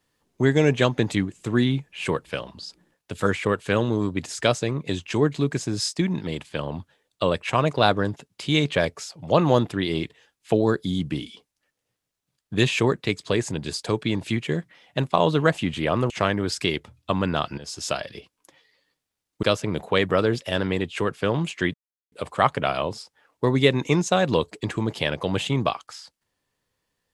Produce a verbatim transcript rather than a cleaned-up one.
We're going to jump into three short films. The first short film we will be discussing is George Lucas's student-made film, Electronic Labyrinth T H X one one three eight four E B. This short takes place in a dystopian future and follows a refugee on the trying to escape a monotonous society. We're discussing the Quay brothers' animated short film, Street of Crocodiles, where we get an inside look into a mechanical machine box.